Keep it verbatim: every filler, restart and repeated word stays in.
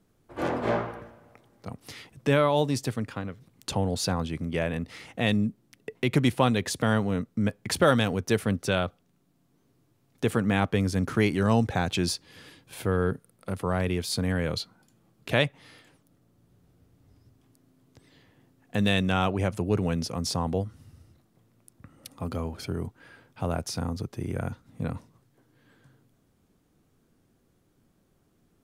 So there are all these different kind of tonal sounds you can get, and and it could be fun to experiment with, experiment with different uh, different mappings and create your own patches for a variety of scenarios. Okay. And then uh, we have the Woodwinds Ensemble. I'll go through how that sounds with the, uh, you know.